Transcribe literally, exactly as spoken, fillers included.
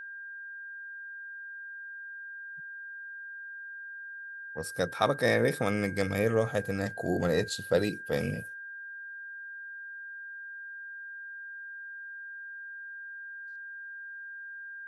بس كانت حركة يعني رخمة إن الجماهير راحت هناك وما لقيتش فريق، فاهمني؟